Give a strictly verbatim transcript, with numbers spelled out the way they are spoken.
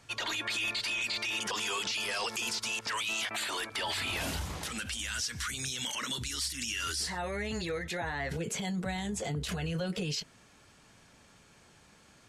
W P H T H D, W O G L H D three, Philadelphia. From the Piazza Premium Automobile Studios. Powering your drive with ten brands and twenty locations.